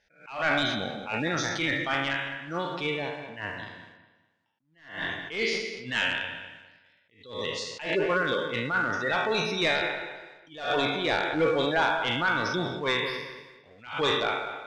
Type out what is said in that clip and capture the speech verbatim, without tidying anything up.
ahora mismo, al menos aquí en España, no queda nada. Nada. Es nada. Entonces, hay que ponerlo en manos de la policía y la policía lo pondrá en manos de un juez o una jueza